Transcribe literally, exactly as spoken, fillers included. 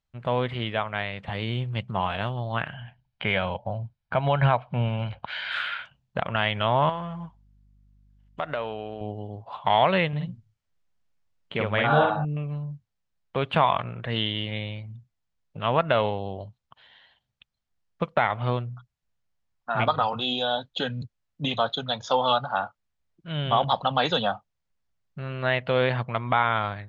Tôi thì dạo này thấy mệt mỏi lắm không ạ? Kiểu các môn học ừ, dạo này nó bắt đầu khó lên ấy. Kiểu Kiểu mấy mấy môn môn tôi chọn thì nó bắt đầu phức tạp hơn. à, bắt Mình đầu đi ờ, chuyên đi vào chuyên ngành sâu hơn hả? Mà ông ừ, học năm mấy rồi nhỉ? hôm nay tôi học năm ba rồi.